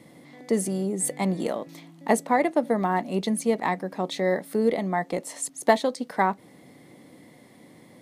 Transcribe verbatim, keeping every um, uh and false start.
disease, and yield. As part of a Vermont Agency of Agriculture, Food and Markets specialty crop